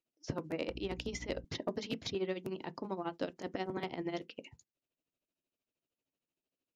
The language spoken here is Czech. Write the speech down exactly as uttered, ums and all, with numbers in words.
coby jakýsi obří přírodní akumulátor tepelné energie.